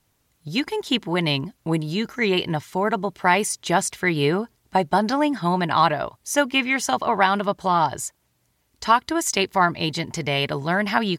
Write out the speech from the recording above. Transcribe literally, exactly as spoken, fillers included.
You can keep winning when you create an affordable price just for you by bundling home and auto, so give yourself a round of applause. Talk to a State Farm agent today to learn how you